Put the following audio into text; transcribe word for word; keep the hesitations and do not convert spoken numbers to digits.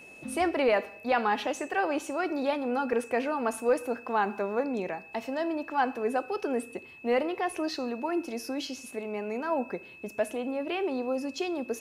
Всем привет! Я Маша Осетрова, и сегодня я немного расскажу вам о свойствах квантового мира. О феномене квантовой запутанности наверняка слышал любой интересующийся современной наукой, ведь в последнее время его изучению посвящено